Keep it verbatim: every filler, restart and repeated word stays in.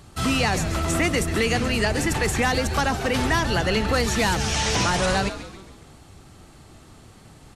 Días se desplegan unidades especiales para frenar la delincuencia. Panorama